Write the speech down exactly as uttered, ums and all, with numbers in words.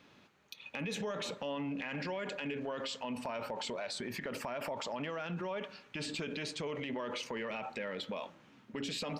And this works on Android, and it works on Firefox O S. So if you've got Firefox on your Android, this, to, this totally works for your app there as well, which is something